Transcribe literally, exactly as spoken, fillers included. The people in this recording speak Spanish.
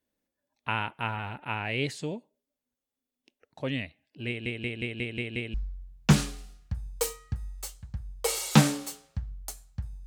a, a, a eso, coño, le, le, le, le, le, le, le